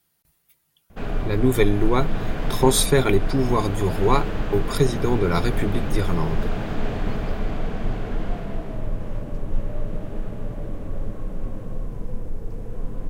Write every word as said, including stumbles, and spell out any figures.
La nouvelle loi transfère les pouvoirs du roi au président de la République d'Irlande.